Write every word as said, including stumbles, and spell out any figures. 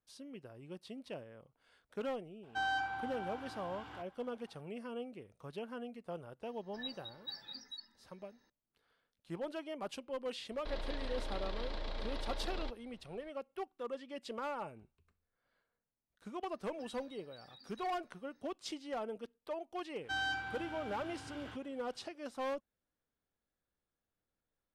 없습니다. 이거 진짜예요. 그러니 그냥 여기서 깔끔하게 정리하는 게, 거절하는 게 더 낫다고 봅니다. 삼 번. 기본적인 맞춤법을 심하게 틀리는 사람은 그 자체로도 이미 정리미가 뚝 떨어지겠지만 그거보다 더 무서운 게 이거야. 그동안 그걸 고치지 않은 그 똥꼬집, 그리고 남이 쓴 글이나 책에서